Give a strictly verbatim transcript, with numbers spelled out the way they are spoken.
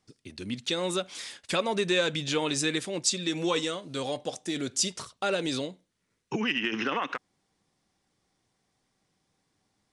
et deux mille quinze. Fernand Dédé à Abidjan, les éléphants ont-ils les moyens de remporter le titre à la maison? Oui, évidemment.